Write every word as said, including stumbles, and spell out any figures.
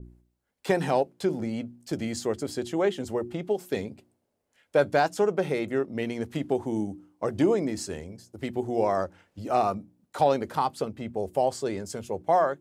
can help to lead to these sorts of situations where people think that that sort of behavior, meaning the people who are doing these things, the people who are um, calling the cops on people falsely in Central Park,